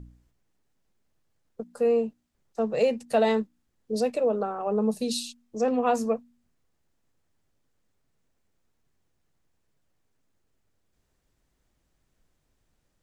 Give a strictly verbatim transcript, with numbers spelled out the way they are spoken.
اوكي. طب ايه الكلام؟ مذاكر ولا ولا مفيش زي المحاسبة؟